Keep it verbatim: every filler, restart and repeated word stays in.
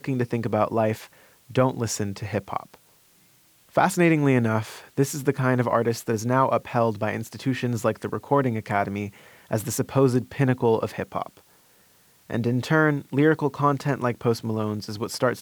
looking to think about life, don't listen to hip-hop. Fascinatingly enough, this is the kind of artist that is now upheld by institutions like the Recording Academy as the supposed pinnacle of hip-hop. And in turn, lyrical content like Post Malone's is what starts